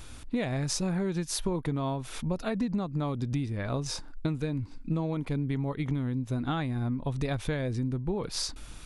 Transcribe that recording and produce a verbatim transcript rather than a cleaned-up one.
Yes, I heard it spoken of, but I did not know the details, and then no one can be more ignorant than I am of the affairs in the Bourse.